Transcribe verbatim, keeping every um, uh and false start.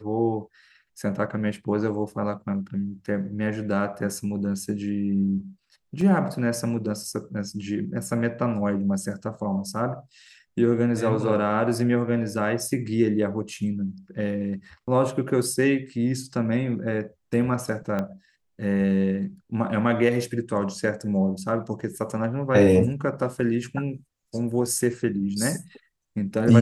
vou sentar com a minha esposa, eu vou falar com ela para me ajudar a ter essa mudança de, de hábito, né? Essa mudança, essa, essa de, essa metanoia, de uma certa forma, sabe? E organizar os Uhum. horários e me organizar e seguir ali a rotina. É, lógico que eu sei que isso também é, tem uma certa... É uma, é uma guerra espiritual, de certo modo, sabe? Porque Satanás não vai É, nunca estar feliz com, com você feliz, né? Então ele vai